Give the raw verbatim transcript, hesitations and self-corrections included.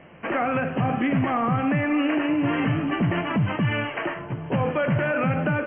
කල අභිමානෙන් ඔබට රටක්